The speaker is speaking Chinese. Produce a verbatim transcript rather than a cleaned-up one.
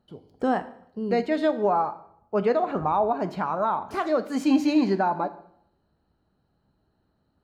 做。对，嗯，对，就是我，我觉得我很忙，我很强了，他给我自信心，你知道吗？